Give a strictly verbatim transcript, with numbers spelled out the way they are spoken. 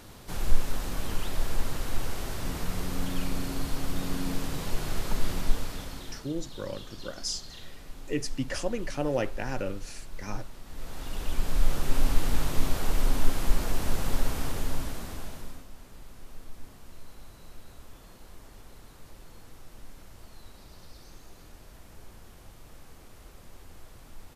Tools grow and progress. It's becoming kind of like that of, God,